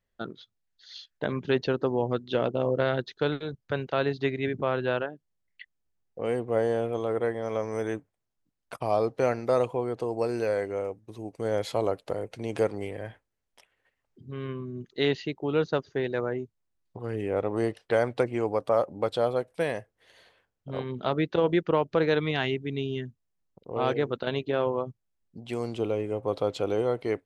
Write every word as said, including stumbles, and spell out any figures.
Temperature तो बहुत ज्यादा हो रहा है आजकल, पैंतालीस डिग्री भी पार जा रहा है। वही भाई, ऐसा लग रहा है कि मतलब मेरी खाल पे अंडा रखोगे तो उबल जाएगा धूप में, ऐसा लगता है, इतनी गर्मी है। हम्म, एसी कूलर सब फेल है भाई। वही यार, अभी एक टाइम तक ही वो बता बचा सकते हैं। अब हम्म, अभी तो अभी प्रॉपर गर्मी आई भी नहीं है। आगे वही पता नहीं क्या होगा। जून जुलाई का पता चलेगा कि